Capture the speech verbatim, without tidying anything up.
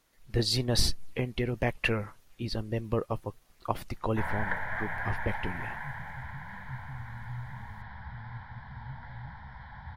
The genus Enterobacter is a member of, a, of the coliform group of bacteria.